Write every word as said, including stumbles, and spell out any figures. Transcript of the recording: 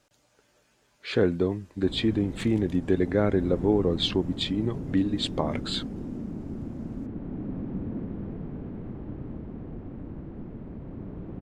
Sheldon decide infine di delegare il lavoro al suo vicino Billy Sparks.